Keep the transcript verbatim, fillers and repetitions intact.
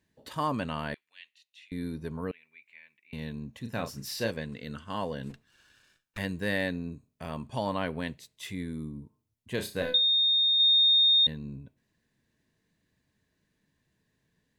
Tom and I went to the Marillion Weekend in two thousand seven in Holland, and then um, Paul and I went to just that in